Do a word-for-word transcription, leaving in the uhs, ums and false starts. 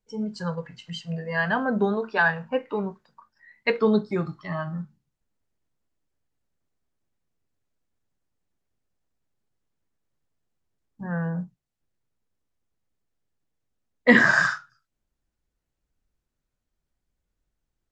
gittiğim için alıp içmişimdir yani. Ama donuk yani. Hep donuktuk. Hep donuk yiyorduk yani. Hmm.